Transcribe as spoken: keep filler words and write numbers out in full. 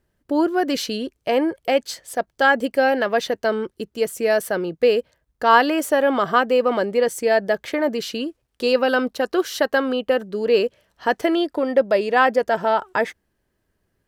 पूर्वदिशि NH सप्ताधिक नवशतं इत्यस्य समीपे कालेसरमहादेवमन्दिरस्य दक्षिणदिशि केवलं चतुःशतं मीटर् दूरे हथनी कुण्ड बैराजतः अष्ट.